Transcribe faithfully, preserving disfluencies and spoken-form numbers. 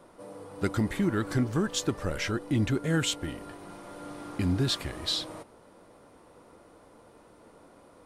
The computer converts the pressure into airspeed. In this case,